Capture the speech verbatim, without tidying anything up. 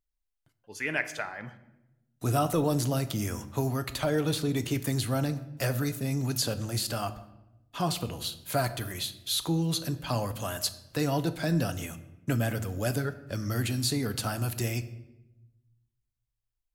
We'll see you next time. Without the ones like you, who work tirelessly to keep things running, everything would suddenly stop. Hospitals, factories, schools, and power plants, they all depend on you, no matter the weather, emergency, or time of day.